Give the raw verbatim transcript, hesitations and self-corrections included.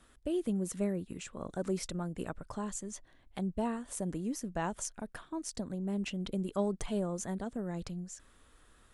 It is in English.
Bathing was very usual, at least among the upper classes, and baths and the use of baths are constantly mentioned in the old tales and other writings.